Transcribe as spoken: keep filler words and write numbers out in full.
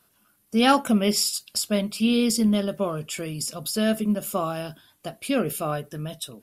The alchemists spent years in their laboratories observing the fire that purified the metal.